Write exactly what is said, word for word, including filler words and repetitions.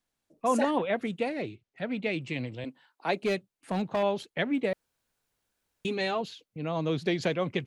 Oh, so, no, every day. Every day, Jenny Lynn. I get phone calls every day, emails. You know, on those days I don't get